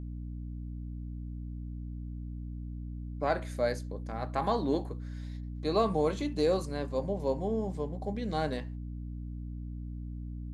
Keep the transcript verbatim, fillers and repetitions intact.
Claro que faz, pô. Tá, tá maluco. Pelo amor de Deus, né? Vamos, vamos, vamos combinar, né?